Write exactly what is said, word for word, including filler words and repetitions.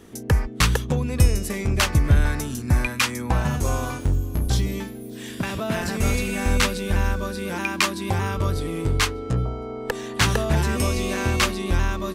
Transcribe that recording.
오늘은 생각이 많이 나네요. 아버지 아버지 아버지 아버지 아버지 아버지